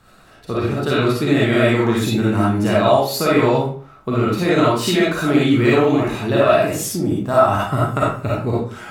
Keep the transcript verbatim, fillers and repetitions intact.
저도 혀짤로 스크린에 외양이 오를 수 있는 남자가 없어요. 오늘 퇴근하고 치맥하며 이 외로움을 달래봐야겠습니다. 라고